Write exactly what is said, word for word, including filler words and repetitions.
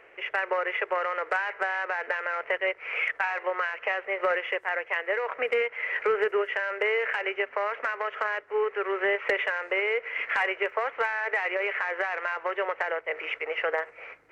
بر بارش باران و برف و بعد در مناطق غرب و مرکز نیز بارش پراکنده رخ میده. روز دوشنبه خلیج فارس مواج خواهد بود، روز سه‌شنبه خلیج فارس و دریای خزر مواج و متلاطم پیش بینی شدن.